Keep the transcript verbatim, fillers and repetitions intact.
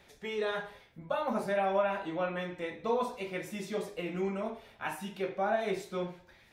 Respira. Vamos a hacer ahora igualmente dos ejercicios en uno, así que para esto